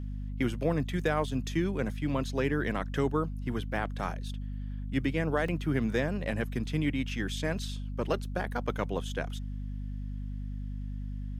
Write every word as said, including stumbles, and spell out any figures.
He was born in two thousand two, and a few months later, in October, he was baptized. You began writing to him then and have continued each year since, but let's back up a couple of steps.